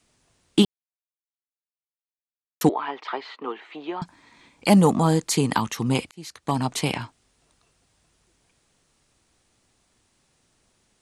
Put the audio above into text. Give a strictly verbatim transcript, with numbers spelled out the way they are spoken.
tooghalvtreds nul fire er nummeret til en automatisk båndoptager.